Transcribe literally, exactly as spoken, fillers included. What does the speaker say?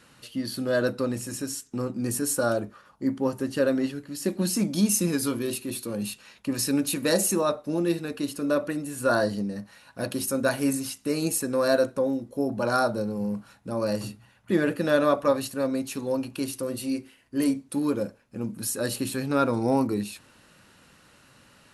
Acho que isso não era tão necess- não- necessário. O importante era mesmo que você conseguisse resolver as questões, que você não tivesse lacunas na questão da aprendizagem, né? A questão da resistência não era tão cobrada no, na U E R J. Primeiro que não era uma prova extremamente longa em questão de leitura. Eu não- as questões não eram longas.